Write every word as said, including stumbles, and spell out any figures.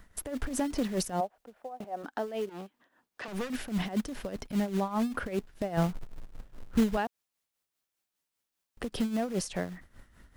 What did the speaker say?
There presented herself before him a lady, covered from head to foot in a long crape veil, who wept. The king noticed her.